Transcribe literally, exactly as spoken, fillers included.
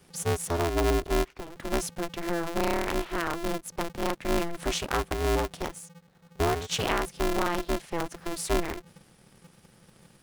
Some subtle woman instinct whispered to her where and how he had spent the afternoon, for she offered him no kiss, nor did she ask him why he had failed to come sooner.